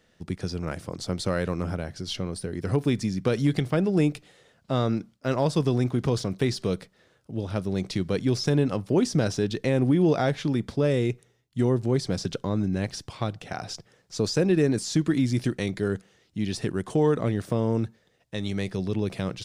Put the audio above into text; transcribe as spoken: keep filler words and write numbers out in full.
because of an iPhone. So I'm sorry, I don't know how to access show notes there either. Hopefully it's easy, but you can find the link. Um, and also the link we post on Facebook, we'll have the link too, but you'll send in a voice message and we will actually play your voice message on the next podcast. So send it in. It's super easy through Anchor. You just hit record on your phone and you make a little account. Just